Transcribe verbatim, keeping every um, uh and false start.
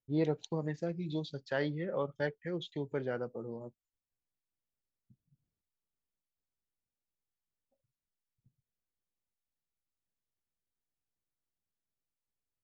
ये रखो हमेशा कि जो सच्चाई है और फैक्ट है उसके ऊपर ज्यादा पढ़ो आप।